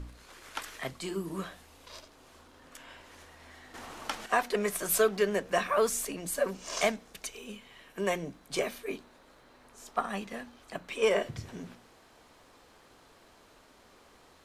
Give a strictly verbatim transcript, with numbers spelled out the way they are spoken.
Adieu. After Mister Sugden, the house seemed so empty. And then Geoffrey Spider appeared and